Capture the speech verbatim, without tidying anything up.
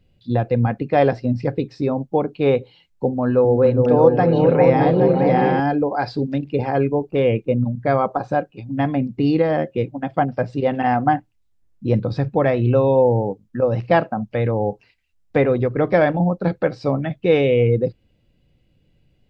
la temática de la ciencia ficción porque como lo ven todo tan irreal, ya lo asumen que es algo que, que nunca va a pasar, que es una mentira, que es una fantasía nada más. Y entonces por ahí lo, lo descartan, pero, pero yo creo que vemos otras personas que